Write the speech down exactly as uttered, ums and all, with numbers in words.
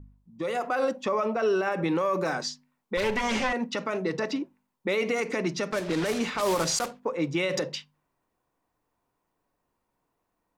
Joyaɓal cowangal laabi nogas, ɓeyde hen capanɗe tati, ɓeyde kadi capanɗe nayi hawra sappo e jeetati.